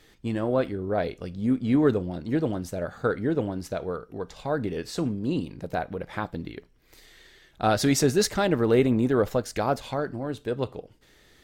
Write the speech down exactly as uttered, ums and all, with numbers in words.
you know what, you're right. Like you, you were the one, you're the ones that are hurt. You're the ones that were, were targeted. It's so mean that that would have happened to you. Uh, so he says, this kind of relating neither reflects God's heart nor is biblical.